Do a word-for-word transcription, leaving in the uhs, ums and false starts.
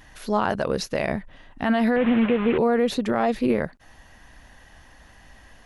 fly that was there, and I heard him give the order to drive here.